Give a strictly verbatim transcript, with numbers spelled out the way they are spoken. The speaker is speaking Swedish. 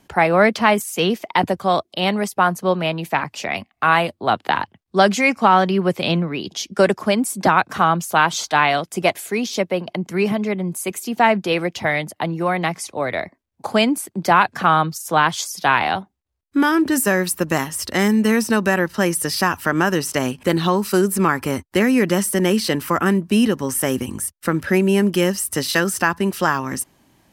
prioritize safe, ethical, and responsible manufacturing. I love that. Luxury quality within reach. Go to quince.com slash style to get free shipping and three sixty-five day returns on your next order. Quince.com slash style. Mom deserves the best, and there's no better place to shop for Mother's Day than Whole Foods Market. They're your destination for unbeatable savings, from premium gifts to show-stopping flowers.